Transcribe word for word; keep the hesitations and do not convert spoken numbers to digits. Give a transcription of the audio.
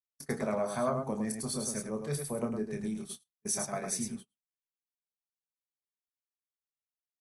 que trabajaban con estos sacerdotes fueron detenidos, desaparecidos.